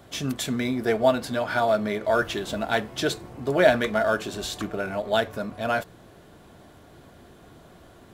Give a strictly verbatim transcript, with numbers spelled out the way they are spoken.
to me, they wanted to know how I made arches, and I just, the way I make my arches is stupid. I don't like them, and I